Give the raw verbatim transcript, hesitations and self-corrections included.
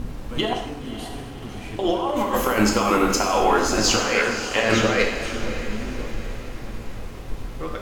Yeah. A lot of our friends got into Tower Wars, that's right. And that's right.